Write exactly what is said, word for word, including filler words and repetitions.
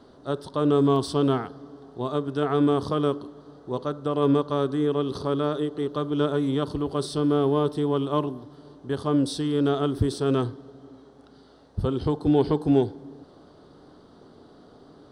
أتقن ما صنع وأبدع ما خلق، وقدر مقادير الخلائق قبل أن يخلق السماوات والأرض بخمسين ألف سنة، فالحكم حكمه